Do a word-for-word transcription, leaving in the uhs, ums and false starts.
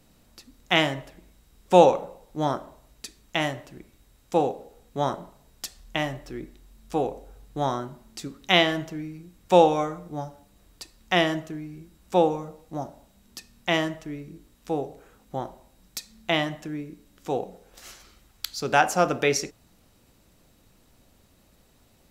two, and three, four, one, two, and three, four, one, two, and three, four, one, two, and three, four, one, two, and three, four, one, two, and three, four, one, two, and three, four. So that's how the basic